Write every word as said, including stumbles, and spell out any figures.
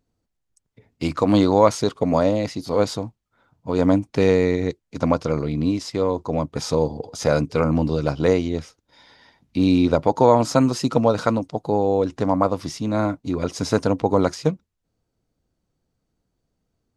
y cómo llegó a ser como es y todo eso. Obviamente, y te muestra los inicios, cómo empezó, se adentró en el mundo de las leyes. Y de a poco va avanzando, así como dejando un poco el tema más de oficina, igual se centra un poco en la acción.